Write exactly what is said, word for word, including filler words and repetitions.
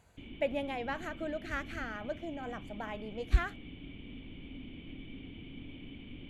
เป็นยังไงบ้างคะคุณลูกค้าขาเมื่อคืนนอนหลับสบายดีไหมคะ